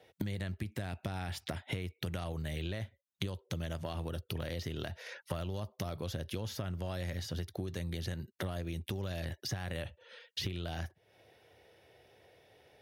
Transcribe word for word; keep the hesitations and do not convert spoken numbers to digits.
meidän pitää päästä heittodowneille, jotta meidän vahvuudet tulee esille, vai luottaako se, että jossain vaiheessa sitten kuitenkin sen driveen tulee särö sillä,